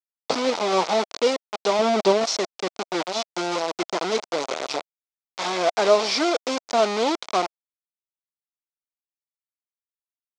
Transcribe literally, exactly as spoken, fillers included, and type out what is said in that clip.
pour euh, rentrer dans, dans cette catégorie des, euh, des carnets de voyage. Euh, alors, je est un autre